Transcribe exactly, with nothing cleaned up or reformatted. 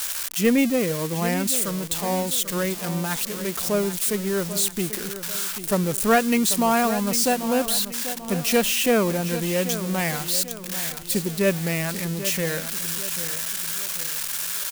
Jimmy Dale glanced from the tall, straight, immaculately clothed figure of the speaker, from the threatening smile on the set lips that just showed under the edge of the mask, to the dead man in the chair.